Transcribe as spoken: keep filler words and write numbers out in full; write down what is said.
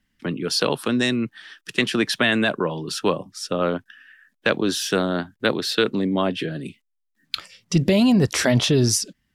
yourself, and then potentially expand that role as well. So that was uh, that was certainly my journey. Did being in the trenches